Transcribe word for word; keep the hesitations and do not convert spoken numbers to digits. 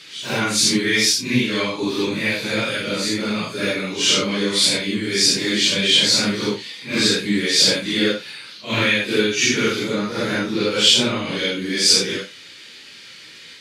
táncművész, négy alkotó nyert el ebben az évben a legrangosabb magyarországi művészeti elismerésnek számító nemzetművészet díjat, amelyet csütörtökön adtak át Budapesten a Magyar Művészeti